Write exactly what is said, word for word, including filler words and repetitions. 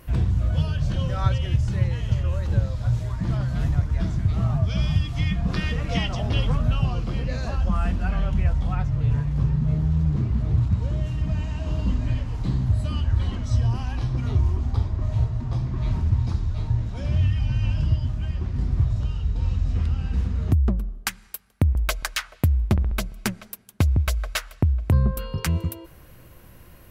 No, I was going to say Troy, though. I know he gets supplies. I don't know if he has class cleaner.